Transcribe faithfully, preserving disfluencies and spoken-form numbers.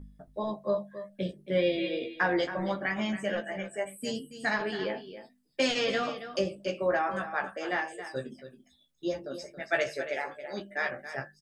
tampoco, este, hablé con otra agencia, la otra agencia sí sabía, pero este, cobraban aparte de la asesoría. Y entonces me pareció que era muy caro, o sea,